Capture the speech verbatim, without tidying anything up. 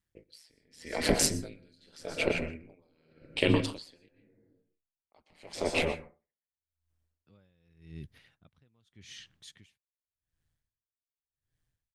C'est enfin, c'est dingue de se dire ça, tu vois. Je me demande euh, quelle autre série a pu faire ça, tu vois. Ouais, et après, moi, ce que je, ce que je